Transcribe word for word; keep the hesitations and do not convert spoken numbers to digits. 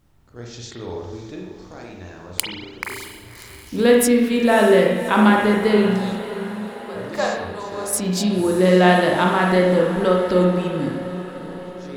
Le ti vi la le amadede yi. Si dzi wo le la le amadede blɔtɔ gbi me.